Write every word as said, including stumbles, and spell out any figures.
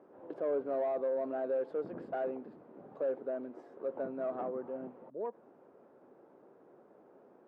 It's always been a lot of the alumni there, so it's exciting to play for them and let them know how we're doing. More